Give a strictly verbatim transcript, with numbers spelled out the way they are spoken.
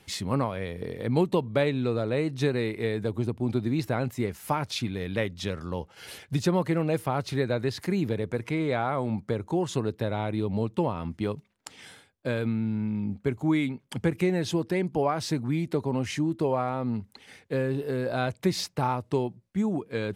No, è, è molto bello da leggere eh, da questo punto di vista, anzi è facile leggerlo. Diciamo che non è facile da descrivere perché ha un percorso letterario molto ampio. Um, per cui, perché nel suo tempo ha seguito, conosciuto, ha, eh, ha testato più eh,